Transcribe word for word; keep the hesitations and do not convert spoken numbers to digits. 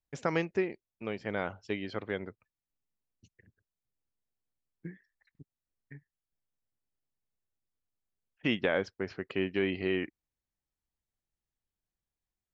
Honestamente, no hice nada, seguí surfeando. Sí, ya después fue que yo dije,